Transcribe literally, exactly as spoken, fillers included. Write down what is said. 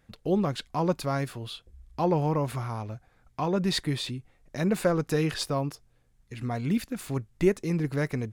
Want ondanks alle twijfels, alle horrorverhalen, alle discussie en de felle tegenstand is mijn liefde voor dit indrukwekkende